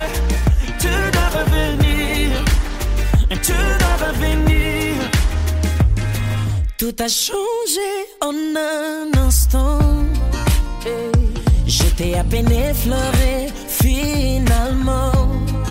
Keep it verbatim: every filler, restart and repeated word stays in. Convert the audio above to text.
Tu dois revenir, tu dois revenir. Tout a changé en un instant. Je t'ai à peine effleuré finalement.